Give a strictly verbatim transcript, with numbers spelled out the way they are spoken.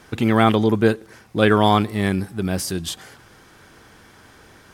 looking around a little bit later on in the message.